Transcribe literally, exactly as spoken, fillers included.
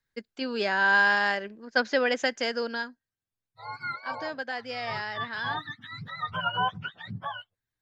दिखती हूँ यार, वो सबसे बड़े सच है दोनों। अब तो मैं बता दिया यार, हाँ।